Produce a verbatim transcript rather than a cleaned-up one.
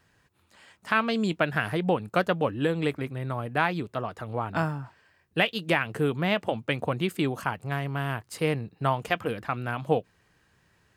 ถ้าไม่มีปัญหาให้บ่นก็จะบ่นเรื่องเล็กๆน้อยๆได้อยู่ตลอดทั้งวันและอีกอย่างคือแม่ผมเป็นคนที่ฟีลขาดง่ายมากเช่นน้องแค่เผลอทำน้ำหก